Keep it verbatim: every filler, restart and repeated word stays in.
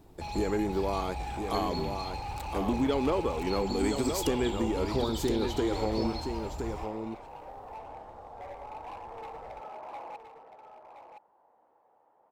Yeah, maybe in July. Yeah, maybe um, in July. Um, but we don't know though. You know, they just extended the uh, quarantine or stay at home. Quarantine or stay at home.